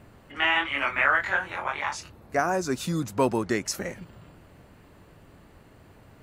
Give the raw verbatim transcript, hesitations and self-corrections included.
Man in America? Yeah, why do you ask? Guy's a huge Bobo Dakes fan.